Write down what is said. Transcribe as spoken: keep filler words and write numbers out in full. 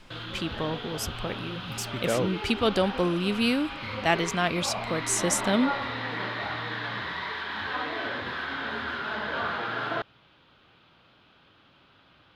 people who will support you. Speak if out. People don't believe you, that is not your support system.